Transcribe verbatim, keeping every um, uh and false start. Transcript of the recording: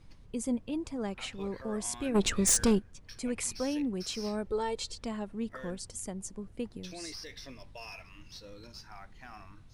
is an intellectual or spiritual state, to explain which you are obliged to have recourse to sensible figures. twenty-six from the bottom, so that's how I count them.